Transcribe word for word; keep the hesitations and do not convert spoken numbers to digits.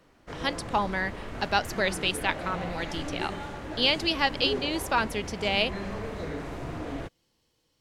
Hunt Palmer about Squarespace dot com in more detail. And we have a new sponsor today.